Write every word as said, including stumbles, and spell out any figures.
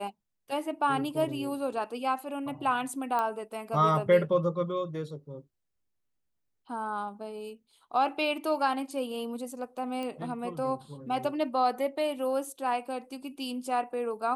हैं। तो ऐसे पानी का बिल्कुल। रीयूज हो जाता है, या फिर उन्हें हाँ। प्लांट्स में डाल देते हैं कभी हाँ, पेड़ कभी। पौधों को भी वो दे सको। हाँ भाई। और पेड़ तो उगाने चाहिए ही, मुझे ऐसा लगता है। मैं हमें बिल्कुल तो, बिल्कुल मैं तो भाई। अपने बर्थडे पे रोज ट्राई करती हूँ कि तीन चार पेड़ उगाऊं।